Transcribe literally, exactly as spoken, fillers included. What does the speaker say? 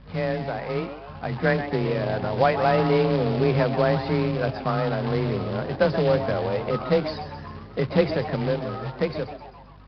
Cans I ate. I drank the, uh, the White Lightning, we have Blancy, that's fine, I'm leaving. You know? It doesn't work that way. It takes, it takes a commitment. It takes a